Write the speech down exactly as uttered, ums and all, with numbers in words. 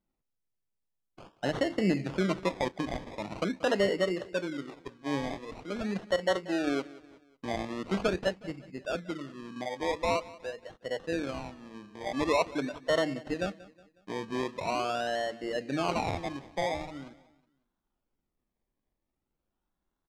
انا شايف ان الدخول مفتوح هيكون احسن، عشان السنه جاي يختار اللي بيحبوه، لازم نختار برضه يعني في شركات بتقدم الموضوع ده باحترافيه، يعني بيعملوا اكل محترم كده وبيبقى بيقدموه على اعلى مستوى يعني.